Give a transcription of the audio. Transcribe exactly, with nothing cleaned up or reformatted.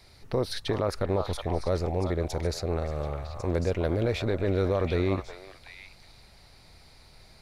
Toți ceilalți care nu au fost convocați rămân, bineînțeles, în, în vederile mele și depinde doar de ei